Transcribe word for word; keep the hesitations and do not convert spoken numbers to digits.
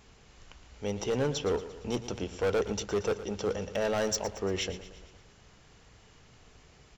Maintenance will need to be further integrated into an airline's operation.